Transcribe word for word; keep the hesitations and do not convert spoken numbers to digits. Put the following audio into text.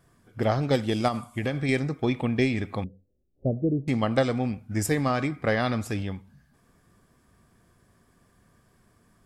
கிரகங்கள் எல்லாம் இடம்பெயர்ந்து போய்கொண்டே இருக்கும். சப்தரிஷி மண்டலமும் திசை மாறி பிரயாணம் செய்யும்.